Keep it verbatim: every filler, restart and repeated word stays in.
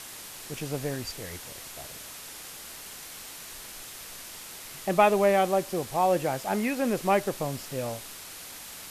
which is a very scary place, by the way. And by the way, I'd like to apologize. I'm using this microphone still,